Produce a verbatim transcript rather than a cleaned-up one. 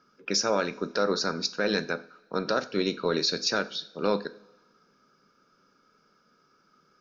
kes avalikult arusaamist väljendab, on Tartu Ülikooli sotsiaalpsühholoogia